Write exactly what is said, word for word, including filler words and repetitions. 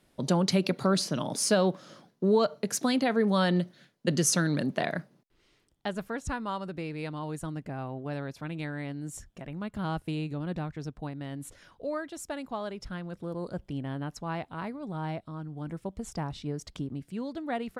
Don't take it personal. So what, explain to everyone the discernment there. As a first-time mom with a baby, I'm always on the go, whether it's running errands, getting my coffee, going to doctor's appointments, or just spending quality time with little Athena. And that's why I rely on Wonderful Pistachios to keep me fueled and ready for